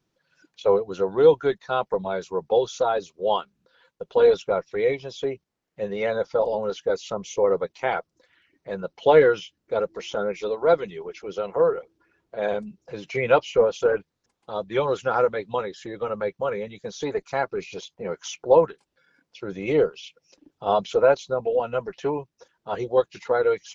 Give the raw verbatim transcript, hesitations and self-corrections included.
So it was a real good compromise where both sides won. The players got free agency, and the N F L owners got some sort of a cap. And the players got a percentage of the revenue, which was unheard of. And as Gene Upshaw said, uh, the owners know how to make money, so you're going to make money. And you can see the cap has just, you know, exploded through the years. Um, so that's number one. Number two, uh, he worked to try to